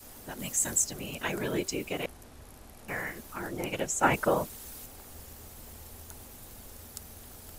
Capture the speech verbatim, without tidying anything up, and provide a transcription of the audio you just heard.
That makes sense to me. I really do get it. Our negative cycle.